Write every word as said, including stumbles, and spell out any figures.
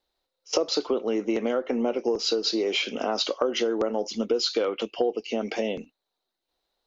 Subsequently, the American Medical Association asked R J Reynolds Nabisco to pull the campaign.